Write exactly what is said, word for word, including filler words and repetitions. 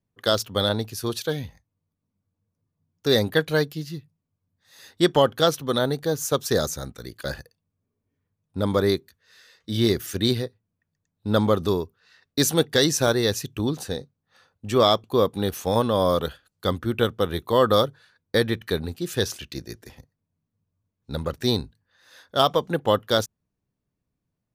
Podcast بنانے کی سوچ رہے ہیں تو اینکر ٹرائی کیجیے۔ یہ پوڈکاسٹ بنانے کا سب سے آسان طریقہ ہے۔ نمبر ایک، یہ فری ہے۔ نمبر دو، اس میں کئی سارے ایسے ٹولز ہیں جو آپ کو اپنے فون اور کمپیوٹر پر ریکارڈ اور ایڈٹ کرنے کی فیسلٹی دیتے ہیں۔ نمبر تین، آپ اپنے پوڈکاسٹ